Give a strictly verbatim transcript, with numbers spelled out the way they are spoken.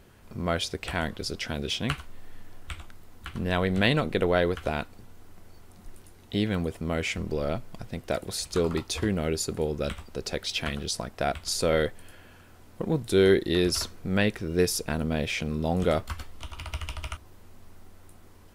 most of the characters are transitioning. Now we may not get away with that even with motion blur. I think that will still be too noticeable that the text changes like that. So what we'll do is make this animation longer.